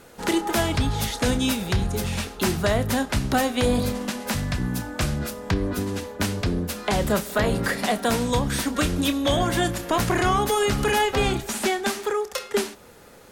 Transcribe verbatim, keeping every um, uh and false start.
Притворись, что не видишь, и в это поверь. Это фейк, это ложь, быть не может. Попробуй, проверь, все нам врут.